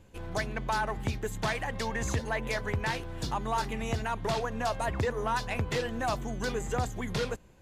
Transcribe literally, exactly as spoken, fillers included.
Bring the bottle, keep it Sprite. I do this shit like every night. I'm locking in and I'm blowing up. I did a lot, ain't did enough. Who real is us? We real as